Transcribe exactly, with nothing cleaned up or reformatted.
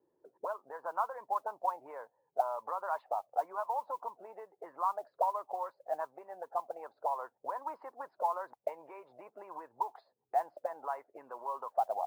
Well, there's another important point here, uh, Brother Ashfaq. Uh, you have also completed Islamic Scholar course and have been in the company of scholars. When we sit with scholars, engage deeply with books and spend life in the world of fatwa.